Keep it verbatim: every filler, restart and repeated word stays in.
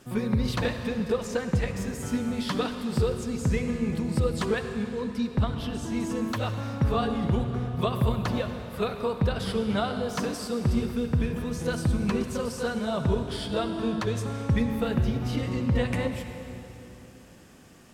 Will mich betten, doch sein Text ist ziemlich schwach. Du sollst nicht singen, du sollst rappen und die Punches, sie sind flach. Quali Hook war von dir, frag ob das schon alles ist. Und dir wird bewusst, dass du nichts aus einer Hook-Schlampe bist. Bin verdient hier in der End.